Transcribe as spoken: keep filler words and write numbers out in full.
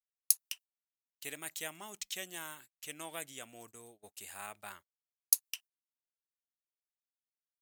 Kĩrĩma kĩa Mount Kenya kĩnogagia mũndũ gũkĩhamba.